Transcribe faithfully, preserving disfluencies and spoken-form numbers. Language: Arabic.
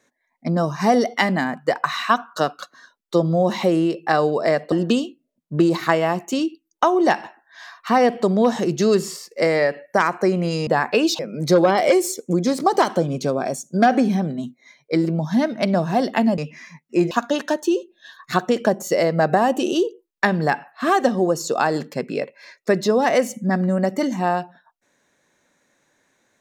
إنه هل أنا بدي أحقق طموحي أو طلبي بحياتي أو لا. هاي الطموح يجوز تعطيني داعيش جوائز ويجوز ما تعطيني جوائز، ما بيهمني. المهم إنه هل أنا حقيقتي حقيقة مبادئي أم لا؟ هذا هو السؤال الكبير. فالجوائز ممنونة لها